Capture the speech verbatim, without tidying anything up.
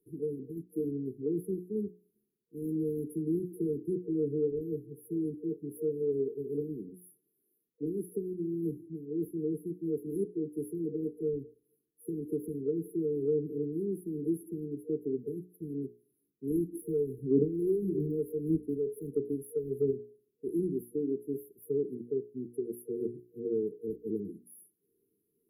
uh, back in Washington, and uh, to meet uh, people who are the same importance of uh, alliance. Last time I was in Washington as an airport to say about uh, senators from Russia and alliance, and this time I thought we were back to meet uh, with Iran and also meet with representatives of uh, the industry, which is so important uh, for our uh, alliance.